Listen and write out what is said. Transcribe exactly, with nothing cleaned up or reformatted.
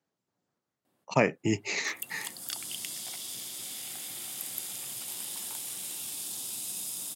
はい、え。